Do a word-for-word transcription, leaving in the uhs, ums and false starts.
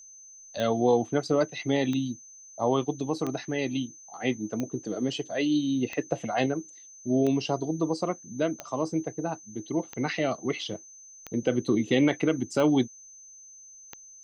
آه، و- وفي نفس الوقت حمايه ليه. هو يغض بصره ده حمايه ليه عادي. انت ممكن تبقى ماشي في اي حته في العالم ومش هتغض بصرك، ده خلاص انت كده بتروح في ناحيه وحشه. انت بت... كانك كده بتسود